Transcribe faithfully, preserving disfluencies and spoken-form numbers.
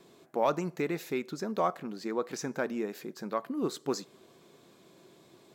podem ter efeitos endócrinos, e eu acrescentaria efeitos endócrinos positivos.